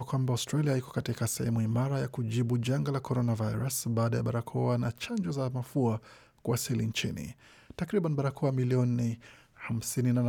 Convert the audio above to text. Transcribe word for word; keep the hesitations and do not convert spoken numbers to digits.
kwamba Australia iko katika sehemu imara ya kujibu janga la coronavirus baada ya barakoa na chanjo za mafua kuwasili nchini. Takriban barakoa milioni hamsini na